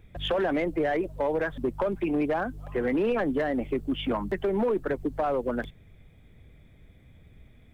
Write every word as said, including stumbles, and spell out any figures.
Solamente hay obras de continuidad que venían ya en ejecución. Estoy muy preocupado con la